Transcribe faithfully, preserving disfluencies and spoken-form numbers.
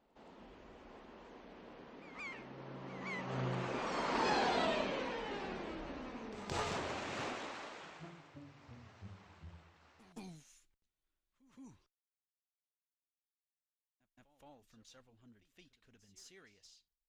That fall from several hundred feet could have been serious.